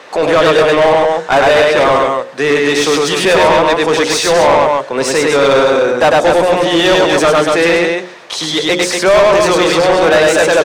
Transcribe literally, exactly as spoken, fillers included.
conduire l'événement avec euh, des, des choses différentes, des projections euh, qu'on essaye d'approfondir, des invités qui explorent des horizons de la S A Q.